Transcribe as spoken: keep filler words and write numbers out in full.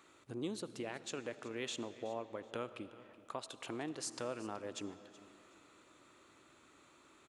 The news of the actual declaration of war by Turkey caused a tremendous stir in our regiment.